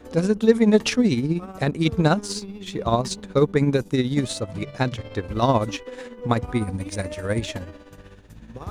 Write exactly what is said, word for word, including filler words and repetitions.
Does it live in a tree and eat nuts? She asked, hoping that the use of the adjective large might be an exaggeration.